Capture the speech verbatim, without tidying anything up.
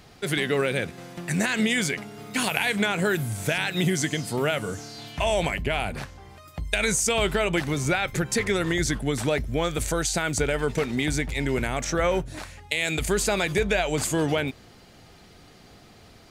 The video, go right ahead. And that music, God, I have not heard that music in forever. Oh my God. That is so incredible because that particular music was like one of the first times I'd ever put music into an outro. And the first time I did that was for when